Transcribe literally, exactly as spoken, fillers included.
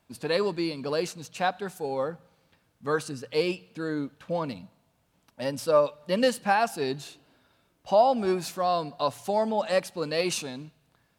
Today we'll be in Galatians chapter four, verses eight through twenty. And so in this passage, Paul moves from a formal explanation